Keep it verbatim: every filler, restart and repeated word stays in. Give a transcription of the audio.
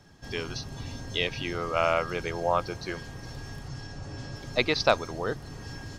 objectives if you uh, really wanted to. I guess that would work.